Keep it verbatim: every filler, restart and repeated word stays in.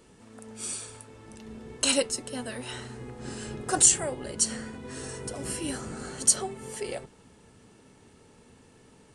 Get it together. Control it. Don't feel. Don't feel.